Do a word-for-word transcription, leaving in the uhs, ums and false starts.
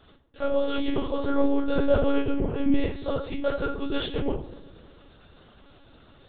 توانایی به خاطر آوردن دقایق مهم احساسی و سرگذشتمون